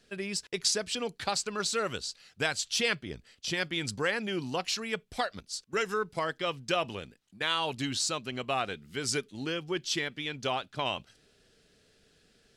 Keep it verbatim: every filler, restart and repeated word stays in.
exceptional customer service. That's Champion. Champion's brand new luxury apartments. River Park of Dublin. Now do something about it. Visit live with champion dot com.